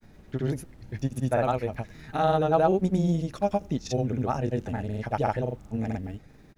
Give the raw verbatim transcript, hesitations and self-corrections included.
ดีใจมากเลยครับแล้วมีมีข้อข้อติชมหรือว่าอะไรต่างๆไหมครับอยากให้เราทำงานไหม